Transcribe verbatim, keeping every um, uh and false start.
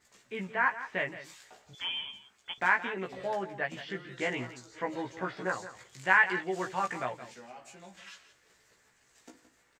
In that sense, backing in the quality that he should be getting from those personnel. That is what we're talking about.